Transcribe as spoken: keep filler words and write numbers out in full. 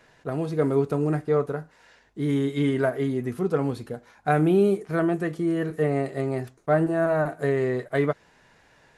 La música me gustan unas que otras y, y, la, y disfruto la música. A mí realmente aquí en, en España eh, hay